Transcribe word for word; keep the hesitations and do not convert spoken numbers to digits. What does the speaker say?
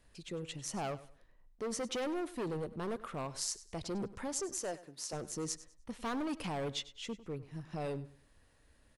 to George herself, there was a general feeling at Manor Cross that in the present circumstances the family carriage should bring her home.